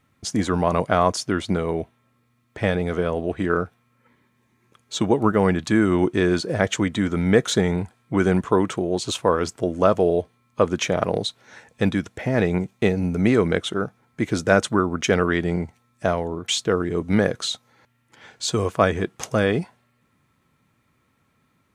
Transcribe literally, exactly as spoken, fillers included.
So these are mono outs. There's no panning available here. So what we're going to do is actually do the mixing within Pro Tools as far as the level of the channels and do the panning in the Mio Mixer, because that's where we're generating our stereo mix. So if I hit play,